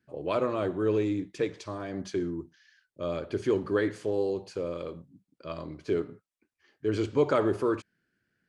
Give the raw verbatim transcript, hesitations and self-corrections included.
Why don't I really take time to uh, to feel grateful, to um, to there's this book I refer to